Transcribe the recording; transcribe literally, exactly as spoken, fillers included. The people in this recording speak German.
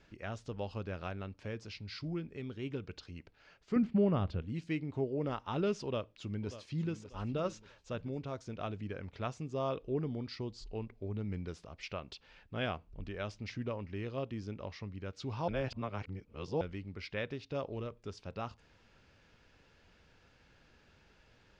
Die erste Woche der rheinland-pfälzischen Schulen im Regelbetrieb. Fünf Monate lief wegen Corona alles oder zumindest oder vieles zumindest anders. Vieles. Seit Montag sind alle wieder im Klassensaal, ohne Mundschutz und ohne Mindestabstand. Naja, und die ersten Schüler und Lehrer, die sind auch schon wieder zu Hause. Wegen bestätigter oder des Verdachts